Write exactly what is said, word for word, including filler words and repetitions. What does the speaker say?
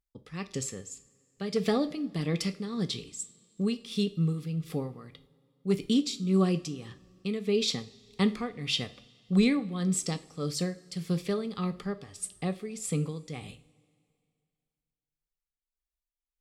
practices. By developing better technologies, we keep moving forward. With each new idea, innovation, and partnership, we're one step closer to fulfilling our purpose every single day.